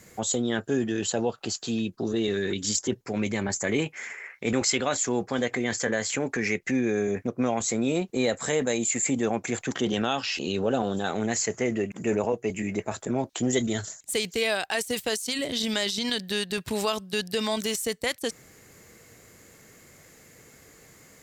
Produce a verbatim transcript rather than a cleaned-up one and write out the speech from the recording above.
renseigner un peu, de savoir qu'est-ce qui pouvait euh, exister pour m'aider à m'installer. Et donc c'est grâce au point d'accueil installation que j'ai pu euh, donc me renseigner. Et après, bah, il suffit de remplir toutes les démarches. Et voilà, on a on a cette aide de, de l'Europe et du département qui nous aide bien. Ça a été euh, assez facile, j'imagine, de de pouvoir de demander cette aide.